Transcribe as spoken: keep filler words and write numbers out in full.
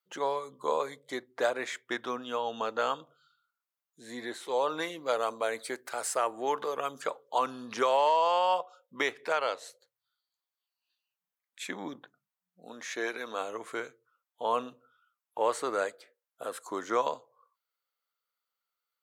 جایگاهی که درش به دنیا آمدم زیر سوال نمیبرم، برای اینکه تصور دارم که آنجا بهتر است. چی بود اون شعر معروف آن قاصدک؟ از کجا؟